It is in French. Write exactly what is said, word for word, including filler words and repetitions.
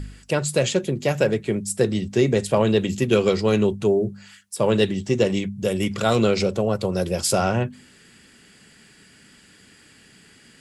Quand tu t'achètes une carte avec une petite habilité, ben, tu peux avoir une habilité de rejoindre un autre tour, tu peux avoir une habilité d'aller, d'aller prendre un jeton à ton adversaire.